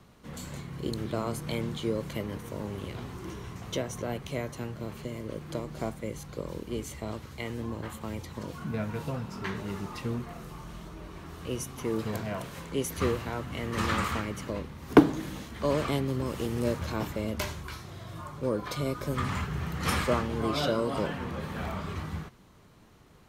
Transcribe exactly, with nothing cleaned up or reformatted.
in Los Angeles, California. Just like Canton Cafe, the Dog Cafe's goal is help animals find home. 两个动词 is to is to, to help is to help animals find home. All animals in the cafe were taken from the shelter.